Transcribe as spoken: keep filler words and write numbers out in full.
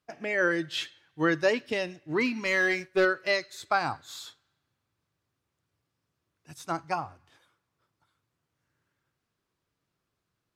marriage where they can remarry their ex-spouse. That's not God.